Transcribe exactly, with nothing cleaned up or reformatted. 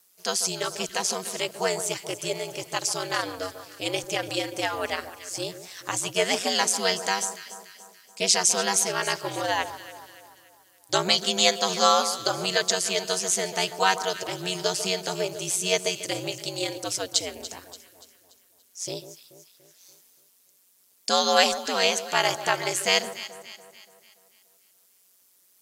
sino que estas son frecuencias que tienen que estar sonando en este ambiente ahora, ¿sí? Así que déjenlas sueltas, que ellas solas se van a acomodar. dos mil quinientos dos, dos mil ochocientos sesenta y cuatro, tres mil doscientos veintisiete y tres mil quinientos ochenta. ¿Sí? Todo esto es para establecer